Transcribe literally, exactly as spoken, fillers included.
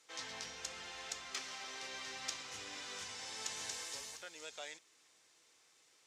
নিমে কাহিনী